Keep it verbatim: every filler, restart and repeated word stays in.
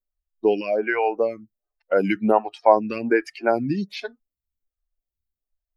dolaylı yoldan e, Lübnan mutfağından da etkilendiği için